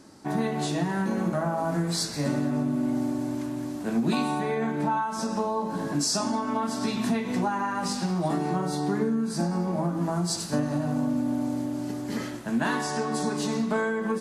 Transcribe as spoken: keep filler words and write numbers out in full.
pitch and broader scale than we feared possible, and someone must be picked last, and one must bruise and one must fail. And that still twitching bird with